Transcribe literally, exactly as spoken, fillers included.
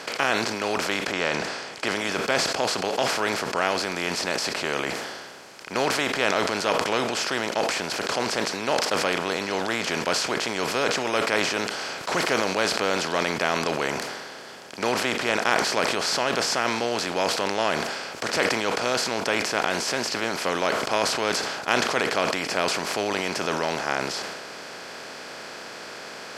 and NordVPN, giving you the best possible offering for browsing the internet securely. NordVPN opens up global streaming options for content not available in your region by switching your virtual location quicker than Wes Burns running down the wing. NordVPN acts like your cyber Sam Morsey whilst online, protecting your personal data and sensitive info like passwords and credit card details from falling into the wrong hands.